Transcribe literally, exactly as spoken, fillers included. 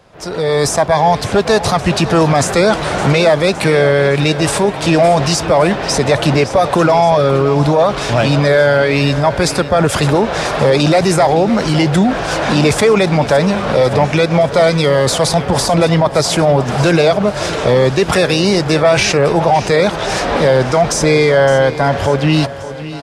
Euh, s'apparente peut-être un petit peu au master, mais avec euh, les défauts qui ont disparu, c'est-à-dire qu'il n'est pas collant euh, au doigt, ouais. il, ne, il n'empeste pas le frigo, euh, il a des arômes, il est doux, il est fait au lait de montagne, euh, donc lait de montagne, euh, soixante pour cent de l'alimentation de l'herbe, euh, des prairies et des vaches euh, au grand air, euh, donc c'est euh, un produit